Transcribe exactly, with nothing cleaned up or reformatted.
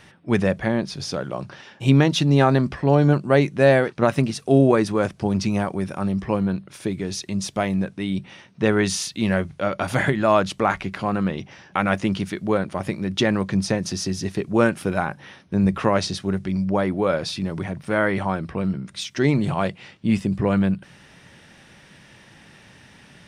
with their parents for so long. He mentioned the unemployment rate there, but I think it's always worth pointing out with unemployment figures in Spain that the there is, you know, a, a very large black economy. And I think if it weren't, I think the general consensus is if it weren't for that, then the crisis would have been way worse. You know, we had very high employment, extremely high youth employment.